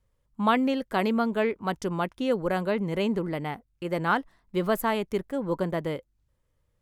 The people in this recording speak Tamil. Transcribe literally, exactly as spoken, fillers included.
மண்ணில் கனிமங்கள் மற்றும் மட்கிய உரங்கள் நிறைந்துள்ளன, இதனால் விவசாயத்திற்கு உகந்தது.